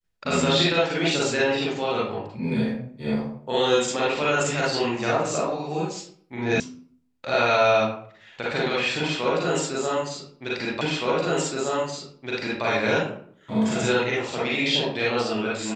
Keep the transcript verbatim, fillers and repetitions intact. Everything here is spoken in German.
Also da steht dann für mich das Lernen nicht im Vordergrund. Und meine Freundin hat sich halt so ein Jahresabo geholt mit, äh, da können, glaube ich, fünf Leute insgesamt Mitglied, fünf Leute insgesamt Mitglied bei werden. Das hat sie dann ihrer Familie geschenkt, während so Leute,